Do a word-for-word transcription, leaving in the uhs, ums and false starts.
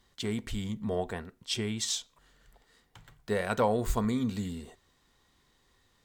J P Morgan Chase. Der er dog formentlig